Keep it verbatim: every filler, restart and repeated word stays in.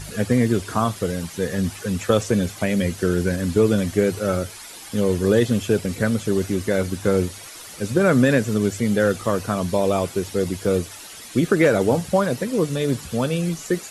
I think it's just confidence and, and trusting his playmakers and, and building a good, uh, you know, relationship and chemistry with these guys, because it's been a minute since we've seen Derek Carr kind of ball out this way, because we forget at one point, I think it was maybe twenty sixteen,